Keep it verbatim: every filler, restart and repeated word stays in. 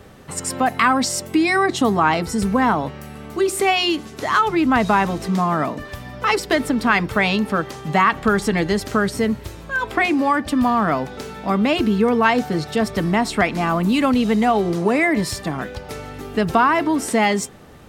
but our spiritual lives as well. We say, I'll read my Bible tomorrow. I've spent some time praying for that person or this person. I'll pray more tomorrow. Or maybe your life is just a mess right now and you don't even know where to start. The Bible says